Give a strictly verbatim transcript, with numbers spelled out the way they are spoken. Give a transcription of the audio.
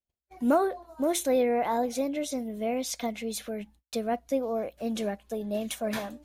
Most later Alexanders in various countries were directly or indirectly named for him.